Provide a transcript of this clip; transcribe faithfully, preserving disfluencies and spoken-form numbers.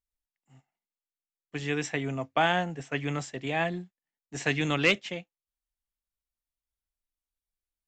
Pues yo desayuno pan, desayuno cereal, desayuno leche.